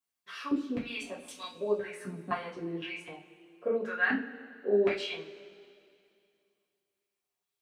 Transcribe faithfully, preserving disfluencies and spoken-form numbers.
Шусь месяц свободной самостоятельной жизни. Круто, да? Очень.